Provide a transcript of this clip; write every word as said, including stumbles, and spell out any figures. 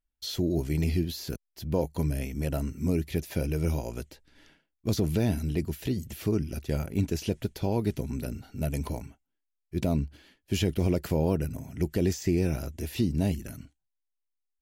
sov in i huset bakom mig medan mörkret föll över havet, var så vänlig och fridfull att jag inte släppte taget om den när den kom, utan försökte hålla kvar den och lokalisera det fina i den.